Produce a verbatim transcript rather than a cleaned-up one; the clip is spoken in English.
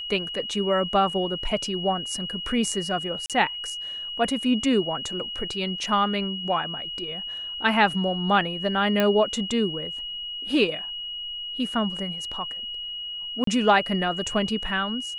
think that you are above all the petty wants and caprices of your sex. But if you do want to look pretty and charming, why, my dear, I have more money than I know what to do with. Here." He fumbled in his pocket. "Would you like another twenty pounds?